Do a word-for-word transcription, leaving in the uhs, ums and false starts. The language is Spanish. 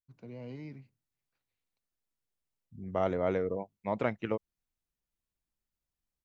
Me gustaría ir. Vale, vale, bro. No, tranquilo.